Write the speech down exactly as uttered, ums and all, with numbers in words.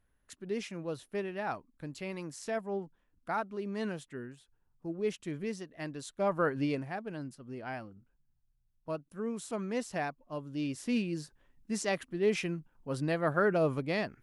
expedition was fitted out, containing several godly ministers who wished to visit and discover the inhabitants of the island. But through some mishap of the seas, this expedition was never heard of again.